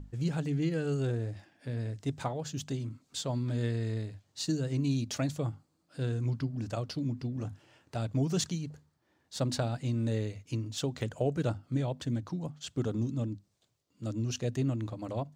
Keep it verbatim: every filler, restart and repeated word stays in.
Vi har leveret øh, det powersystem, som øh, sidder inde i transfer-modulet. Øh, der er jo to moduler. Der er et moderskib, som tager en, øh, en såkaldt orbiter med op til Merkur, spytter den ud, når den, når den nu skal det, når den kommer derop.